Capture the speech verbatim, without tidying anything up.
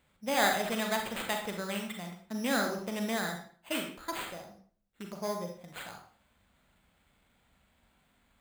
There, as in a retrospective arrangement, a mirror within a mirror, hey, presto, he beholdeth himself.